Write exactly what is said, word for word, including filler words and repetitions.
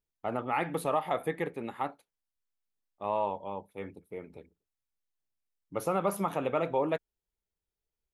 انا معاك بصراحه، فكره ان حتى اه اه فهمتك فهمتك. بس انا بسمع، خلي بالك بقول لك.